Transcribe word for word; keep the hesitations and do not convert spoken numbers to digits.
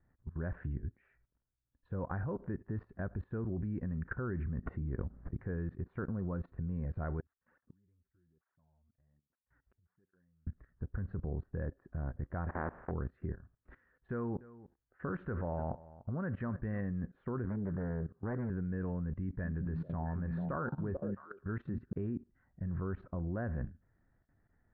refuge. So I hope that this episode will be an encouragement to you, because it certainly was to me as I was reading through this psalm and considering the principles that uh, that God has for us here. So first of all, I want to jump in sort of into the right into the middle and the deep end of this psalm and start with verses eight and verse eleven.